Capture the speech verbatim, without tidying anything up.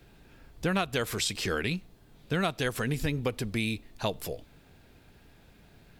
They're not there for security. They're not there for anything but to be helpful.